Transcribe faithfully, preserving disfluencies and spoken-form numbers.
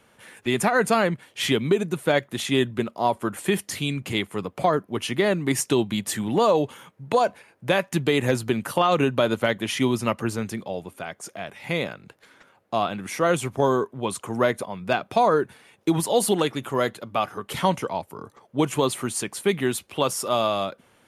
The entire time, she omitted the fact that she had been offered fifteen K for the part, which again may still be too low, but that debate has been clouded by the fact that she was not presenting all the facts at hand. Uh, and if Schreier's report was correct on that part, it was also likely correct about her counteroffer, which was for six figures plus uh,